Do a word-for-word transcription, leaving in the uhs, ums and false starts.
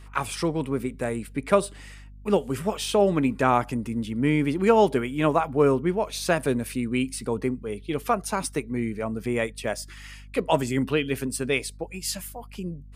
I've struggled with it, Dave, because look, we've watched so many dark and dingy movies. We all do it. You know, that world. We watched Seven a few weeks ago, didn't we? You know, fantastic movie on the V H S. Obviously completely different to this, but it's a fucking